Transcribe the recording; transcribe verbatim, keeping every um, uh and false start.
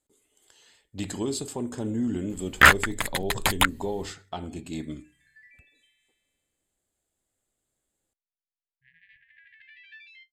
Die Größe von Kanülen wird häufig auch in Gauge angegeben.